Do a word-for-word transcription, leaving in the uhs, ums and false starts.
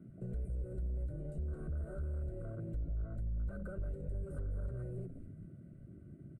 Kama